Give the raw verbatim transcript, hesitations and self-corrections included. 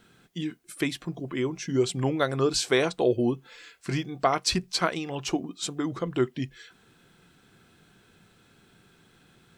i Facebook-gruppe eventyr, som nogle gange er noget af det sværeste overhovedet, fordi den bare tit tager en eller to ud, som bliver ukampdygtig.